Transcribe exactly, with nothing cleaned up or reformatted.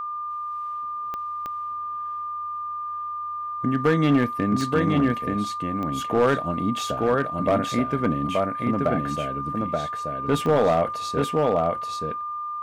When you bring in your thin, you bring in your thin skin wing, score it on each side, score it on about an eighth of an inch, about an eighth of an inch from the back side. This will allow it to sit. This will allow it to sit